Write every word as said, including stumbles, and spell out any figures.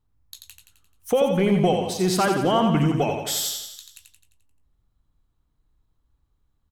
Four green balls inside one blue box.